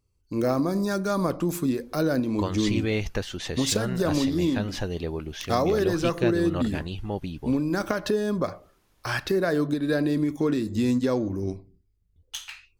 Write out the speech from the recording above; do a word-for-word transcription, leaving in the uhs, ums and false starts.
concibe esta sucesión a semejanza de la evolución biológica de un organismo vivo.